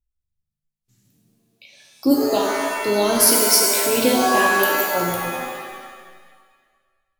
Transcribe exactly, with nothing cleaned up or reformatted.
Good Rock belongs to the Secretan family of hormone.